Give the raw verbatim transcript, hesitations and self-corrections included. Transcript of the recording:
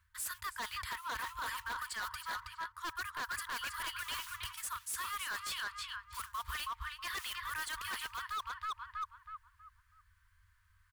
ଆସନ୍ତାକାଲିଠାରୁ ଆରମ୍ଭ ହେବାକୁ ଯାଉଥିବା ଖବରକାଗଜ ଡେଲିଭରୀକୁ ନେଇ ମୁଁ ଟିକେ ସଂଶୟରେ ଅଛି ପୂର୍ବ ଭଳି ଏହା ନିର୍ଭରଯୋଗ୍ୟ ହେବ ତ?